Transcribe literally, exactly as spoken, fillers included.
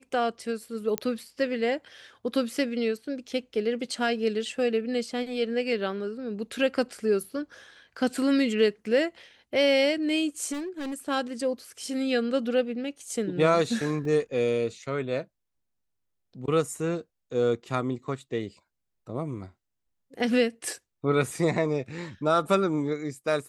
dağıtıyorsunuz. Bir otobüste bile otobüse biniyorsun, bir kek gelir, bir çay gelir, şöyle bir neşen yerine gelir, anladın mı? Bu tura katılıyorsun. Katılım ücretli. E ne için? Hani sadece otuz kişinin yanında durabilmek için mi? Ya şimdi e, şöyle, burası e, Kamil Koç değil. Tamam mı? Evet. Burası yani ne yapalım, istersen